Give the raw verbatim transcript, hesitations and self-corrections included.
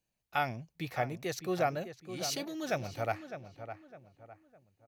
आं बिखानि टेस्टखौ जानो इसेबो मोजां मोनथारा।